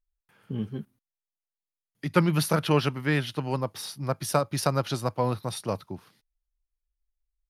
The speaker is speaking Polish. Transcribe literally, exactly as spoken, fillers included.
Mhm. I to mi wystarczyło, żeby wiedzieć, że to było napis- napisa- pisane przez napalonych nastolatków.